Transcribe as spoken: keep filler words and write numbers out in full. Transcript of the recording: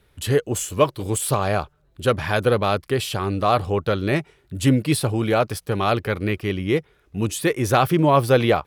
مجھے اس وقت غصہ آیا جب حیدرآباد کے شاندار ہوٹل نے جم کی سہولیات استعمال کرنے کے لیے مجھ سے اضافی معاوضہ لیا۔